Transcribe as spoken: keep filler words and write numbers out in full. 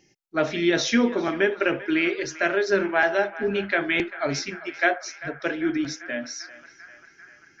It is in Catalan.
L'afiliació com a membre ple està reservada únicament als sindicats de periodistes.